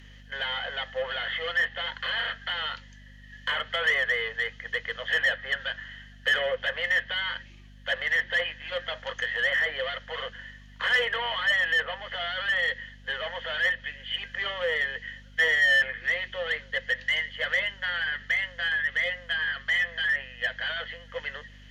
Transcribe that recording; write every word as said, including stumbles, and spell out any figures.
la, la población está harta, harta de, de, de, de que no se le atienda, pero también está, también está idiota porque se deja llevar por, ay no, ay, les vamos a dar, les vamos a dar el principio del, del grito de independencia, vengan, vengan, vengan, vengan, y a cada cinco minutos